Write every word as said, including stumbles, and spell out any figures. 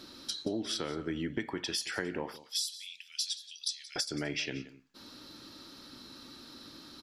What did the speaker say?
Also, the ubiquitous trade-off of speed versus quality of estimation.